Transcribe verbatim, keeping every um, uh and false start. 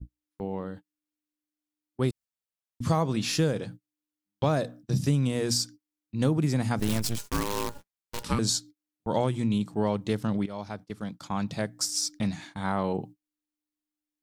for waste. You probably should. But the thing is, nobody's going to have the answers for you because we're all unique. We're all different. We all have different contexts and how